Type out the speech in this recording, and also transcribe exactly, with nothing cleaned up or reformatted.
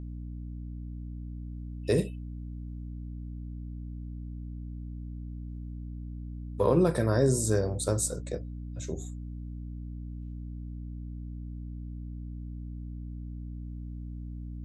ايه؟ بقول لك انا عايز مسلسل كده اشوف.